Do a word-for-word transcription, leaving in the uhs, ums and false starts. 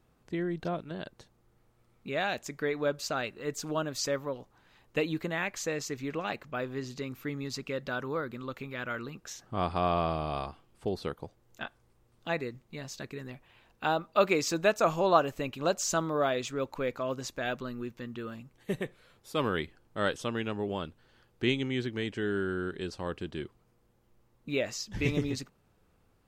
theory dot net. Yeah, it's a great website. It's one of several that you can access if you'd like by visiting free music ed dot org and looking at our links. Aha, full circle. Uh, I did. Yeah, stuck it in there. Um, okay, so that's a whole lot of thinking. Let's summarize real quick all this babbling we've been doing. Summary. All right, summary number one. Being a music major is hard to do. Yes, being a music